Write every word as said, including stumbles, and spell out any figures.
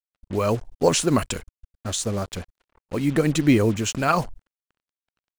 "Well, what's the matter?" asked the latter. "Are you going to be ill just now?"